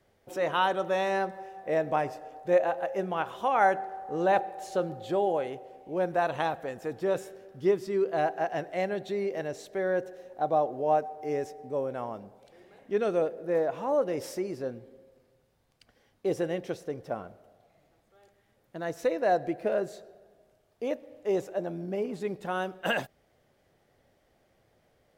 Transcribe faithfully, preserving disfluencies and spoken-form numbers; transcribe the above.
say hi to them, and by the, uh, in my heart leapt some joy when that happens. It just gives you a, a, an energy and a spirit about what is going on. You know, the, the holiday season is an interesting time. And I say that because it is an amazing time